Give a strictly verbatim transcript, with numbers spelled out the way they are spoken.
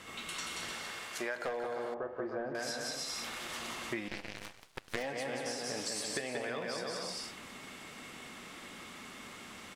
The echo represents the advancements in spinning wheels.